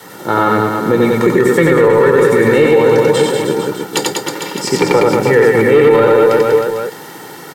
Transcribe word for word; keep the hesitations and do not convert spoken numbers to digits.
Um, when you put your finger over it, if you enable it, which, you see the button here, if you enable it,